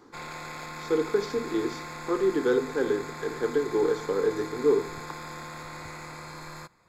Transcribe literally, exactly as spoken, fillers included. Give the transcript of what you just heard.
So the question is, how do you develop talent and have them go as far as they can go?